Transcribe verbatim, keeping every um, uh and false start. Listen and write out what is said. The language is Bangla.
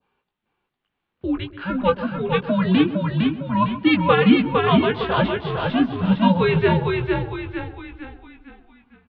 পরীক্ষার কথা মনে পড়লে পড়লে প্রত্যেকবারই আমার শ্বাস শ্বাস হয়ে যায় হয়ে যায় হয়ে যায়